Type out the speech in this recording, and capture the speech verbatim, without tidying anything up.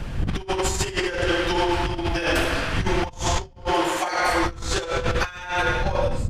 Don't stay there, don't do that. You must go and fight for yourself and others.